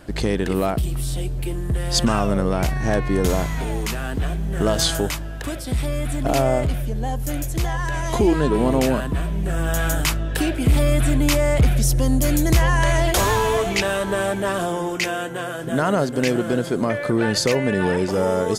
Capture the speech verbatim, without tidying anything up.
Educated a lot, smiling a lot, happy a lot, lustful. Uh, cool nigga, one on one. Keep your hands in the air if you're spending the night. Oh, nah, nah, nah, oh, nah, nah, nah. Nana has been able to benefit my career in so many ways. Uh, it's